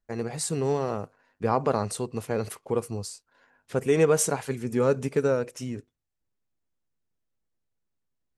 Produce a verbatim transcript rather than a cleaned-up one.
يعني بحس ان هو بيعبر عن صوتنا فعلا في الكورة في مصر. فتلاقيني بسرح في الفيديوهات دي كده كتير.